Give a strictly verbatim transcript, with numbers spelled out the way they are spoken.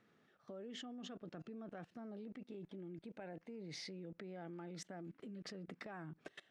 Χωρίς όμως από τα ποίηματα αυτά να λείπει και η κοινωνική παρατήρηση, η οποία μάλιστα είναι εξαιρετικά